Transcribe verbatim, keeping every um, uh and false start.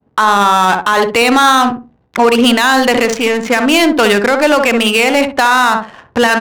a, al tema original de residenciamiento, yo creo que lo que Miguel está